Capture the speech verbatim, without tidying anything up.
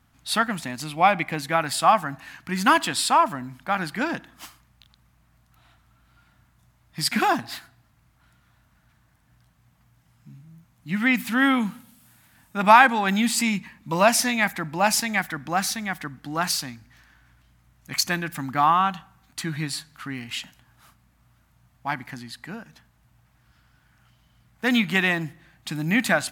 circumstances. Why? Because God is sovereign. But he's not just sovereign. God is good. He's good. You read through the Bible and you see blessing after blessing after blessing after blessing extended from God to his creation. Why? Because he's good. Then you get into the New Testament.